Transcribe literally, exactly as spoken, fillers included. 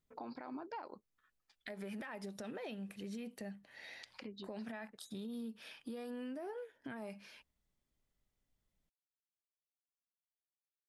comprar uma dela. É verdade, eu também, acredita? Acredito. Comprar aqui e ainda... É,